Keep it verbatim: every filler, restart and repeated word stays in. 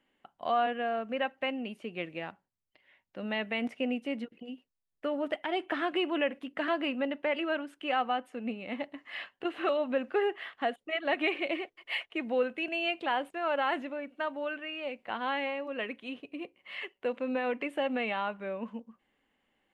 और अ, मेरा पेन नीचे गिर गया। तो मैं बेंच के नीचे झुकी। तो बोलते, अरे कहाँ गई वो लड़की, कहाँ गई, मैंने पहली बार उसकी आवाज सुनी है। तो फिर वो बिल्कुल हंसने लगे कि बोलती नहीं है क्लास में और आज वो इतना बोल रही है, कहाँ है वो लड़की। तो फिर मैं उठी, सर मैं यहाँ पे हूँ।